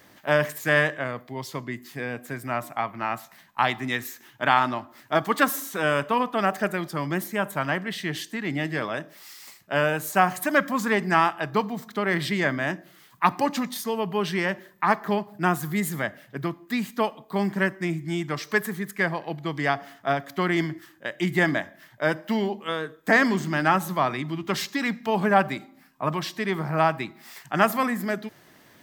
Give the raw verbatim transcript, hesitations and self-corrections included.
chce pôsobiť cez nás a v nás aj dnes ráno. Počas tohoto nadchádzajúceho mesiaca, najbližšie štyri nedele, sa chceme pozrieť na dobu, v ktorej žijeme a počuť slovo Božie, ako nás vyzve do týchto konkrétnych dní, do špecifického obdobia, ktorým ideme. Tú tému sme nazvali, budú to štyri pohľady, alebo štyri vhľady. A nazvali sme tu